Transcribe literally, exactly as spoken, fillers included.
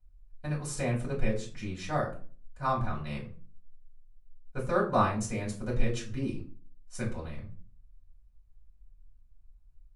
and it will stand for the pitch G sharp, compound name. The third line stands for the pitch B, simple name.